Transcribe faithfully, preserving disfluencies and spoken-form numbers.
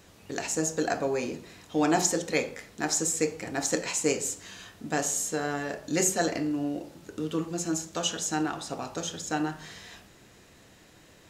بالإحساس بالأبوية. هو نفس التراك، نفس السكة، نفس الإحساس، بس لسه لأنه دول مثلا ستاشر سنة أو سبعتاشر سنة